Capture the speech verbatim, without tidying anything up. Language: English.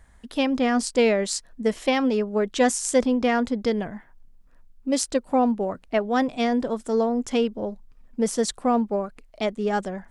He came downstairs. The family were just sitting down to dinner. Mister Kronborg at one end of the long table, Missus Kronborg at the other.